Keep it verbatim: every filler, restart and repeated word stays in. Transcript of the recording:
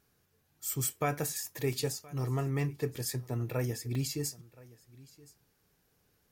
Sus patas estrechas normalmente presentan rayas grises.